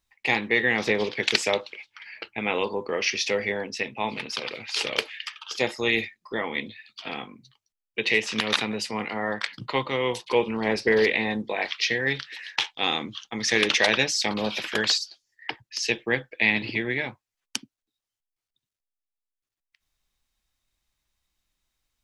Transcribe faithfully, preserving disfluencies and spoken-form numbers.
gotten bigger, and I was able to pick this up at my local grocery store here in Saint Paul, Minnesota. So it's definitely growing. Um, the tasting notes on this one are cocoa, golden raspberry, and black cherry. Um, I'm excited to try this, so I'm gonna let the first sip rip, and here we go.